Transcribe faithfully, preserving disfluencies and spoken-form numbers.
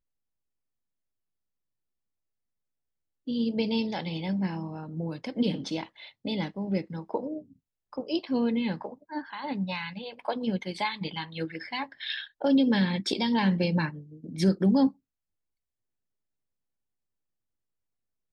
Thì bên em dạo này đang vào, à, mùa thấp điểm chị ạ, nên là công việc nó cũng cũng ít hơn nên là cũng, a, khá là nhàn ấy, em có nhiều thời gian để làm nhiều việc khác. Ơ, nhưng mà chị đang làm về mảng dược, đúng không?